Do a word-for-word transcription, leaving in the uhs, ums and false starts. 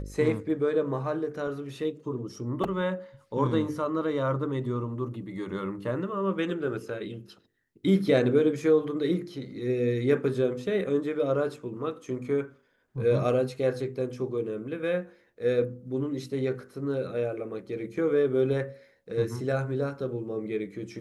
safe Hı. bir böyle mahalle tarzı bir şey kurmuşumdur ve orada Hı. insanlara yardım ediyorumdur gibi görüyorum kendimi, ama benim de mesela ilk ilk yani böyle bir şey olduğunda ilk e, yapacağım şey önce bir araç bulmak. Çünkü Hı e, hı. araç gerçekten çok önemli ve e, bunun işte yakıtını ayarlamak gerekiyor ve böyle Hı e, hı. silah milah da bulmam gerekiyor.